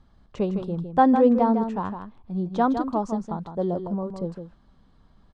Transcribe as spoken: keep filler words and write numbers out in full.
Train came thundering down the track, and he jumped across in front of the locomotive.